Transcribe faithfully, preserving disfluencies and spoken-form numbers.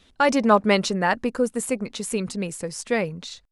I did not mention that because the signature seemed to me so strange.